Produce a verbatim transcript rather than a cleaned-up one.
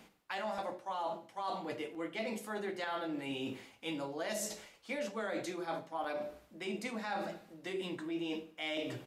I don't have a problem problem with it. We're getting further down in the in the list. Here's where I do have a product. They do have the ingredient egg